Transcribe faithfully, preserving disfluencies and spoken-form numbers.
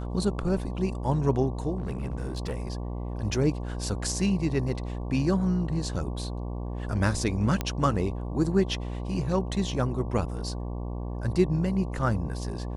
was a perfectly honourable calling in those days, and Drake succeeded in it beyond his hopes, amassing much money with which he helped his younger brothers, and did many kindnesses